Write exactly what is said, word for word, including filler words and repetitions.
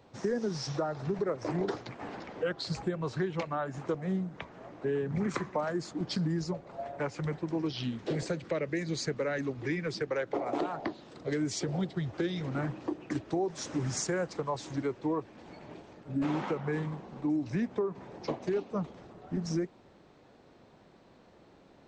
Centenas de cidades no Brasil, ecossistemas regionais e também eh, municipais utilizam essa metodologia. Então, está de parabéns ao Sebrae Londrina, ao Sebrae Paraná, agradecer muito o empenho, né, de todos, do Risset, que é nosso diretor, e também do Vitor Choqueta, e dizer que